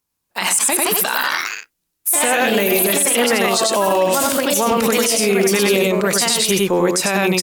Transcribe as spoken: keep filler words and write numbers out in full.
a sofa. Certainly, this image of one point two million British people returning